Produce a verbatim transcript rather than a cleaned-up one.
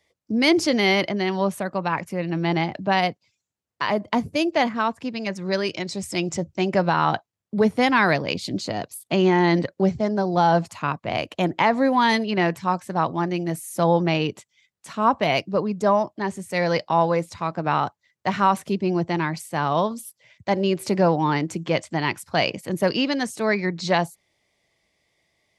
mention it, and then we'll circle back to it in a minute. But I, I think that housekeeping is really interesting to think about within our relationships and within the love topic. And everyone, you know, talks about wanting this soulmate topic, but we don't necessarily always talk about the housekeeping within ourselves that needs to go on to get to the next place. And so even the story you're just